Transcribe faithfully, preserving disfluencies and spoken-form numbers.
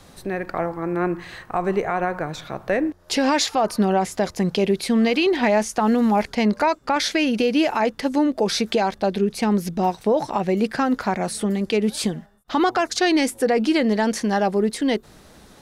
ները կարողանան ավելի արագ աշխատեն։ Չհաշված նորաստեղծ ընկերություններին Հայաստանում արդեն կա կաշվե իրերի, այդ թվում կոշիկի արտադրությամբ զբաղվող ավելի քան քառասուն ընկերություն։ Համակարգչային այս ծրագիրը նրանց հնարավորություն է